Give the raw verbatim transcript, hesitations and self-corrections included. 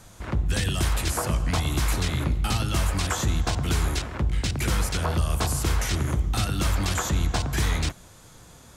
They like to suck me clean. I love my sheep blue, 'cause their love is so true. I love my sheep pink.